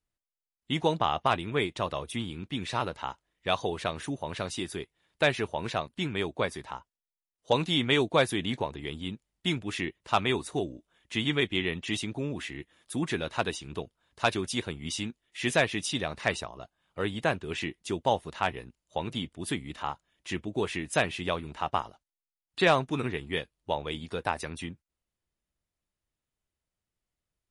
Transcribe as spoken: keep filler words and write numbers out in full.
李广把霸陵尉召到军营并杀了他，然后上书皇上谢罪，但是皇上并没有怪罪他。皇帝没有怪罪李广的原因，并不是他没有错误，只因为别人执行公务时阻止了他的行动，他就记恨于心，实在是气量太小了，而一旦得势就报复他人。皇帝不罪于他，只不过是暂时要用他罢了。这样不能忍怨，枉为一个大将军。